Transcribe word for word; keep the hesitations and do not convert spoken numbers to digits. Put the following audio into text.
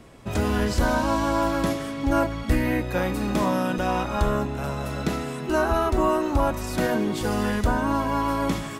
Thời gian ngắt đi cánh hoa đã tàn, lỡ buông mất duyên trời ban,